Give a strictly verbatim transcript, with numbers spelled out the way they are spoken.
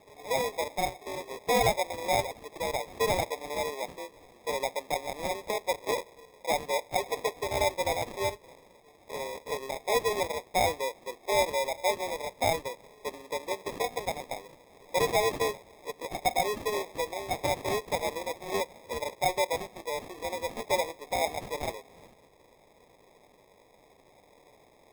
Muy importante de toda la comunidad empresarial, toda la comunidad de Iguazú, por el acompañamiento, porque cuando hay que gestionar ante la nación eh, el apoyo y el respaldo del pueblo, el apoyo y el respaldo del intendente son fundamentales. Por eso a veces eh, aparece como una frase esta cuando uno pide el respaldo político, es decir, yo necesito a los diputados nacionales.